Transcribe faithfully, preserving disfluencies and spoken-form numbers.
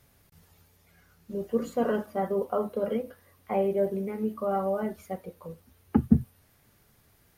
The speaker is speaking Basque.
Mutur zorrotza du auto horrek aerodinamikoagoa izateko.